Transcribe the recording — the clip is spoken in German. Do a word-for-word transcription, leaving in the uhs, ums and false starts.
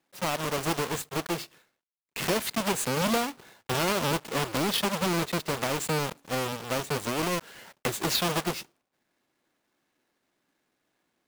Farben oder so, der ist wirklich kräftiges Lila, ja, mit äh, Bildschirmen natürlich der weißen, äh, weißen Sohle. Es ist schon wirklich